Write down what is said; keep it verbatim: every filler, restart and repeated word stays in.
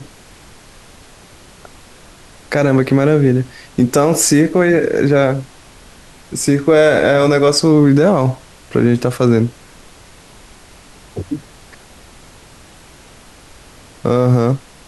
Caramba, que maravilha. Então, circo é- já. Circo é, é o negócio ideal pra gente estar fazendo. Aham.